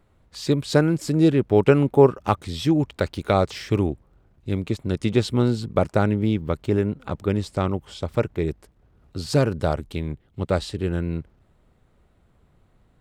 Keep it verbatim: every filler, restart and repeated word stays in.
Simpson سٕنٛدِ رپورٹن کوٚر اکھ زیوٗٹھ تحقیقات شروٗع، ییٚمہِ کِس نٔتیٖجس منٛز برطانوی ؤکیٖلن افغانستانُک سفر کٔرِتھ زر دارٕ کِنۍ متٲثریٖنن